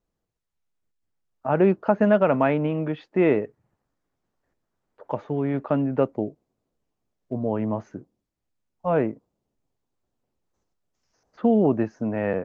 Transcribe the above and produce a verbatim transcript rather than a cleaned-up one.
歩かせながらマイニングして、とかそういう感じだと思います。はい。そうですね。